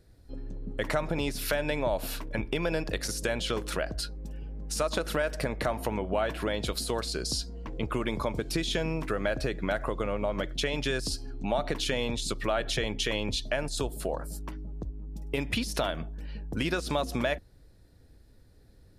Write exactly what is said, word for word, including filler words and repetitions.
A company is fending off an imminent existential threat. Such a threat can come from a wide range of sources, including competition, dramatic macroeconomic changes, market change, supply chain change, and so forth. In peacetime, leaders must maximize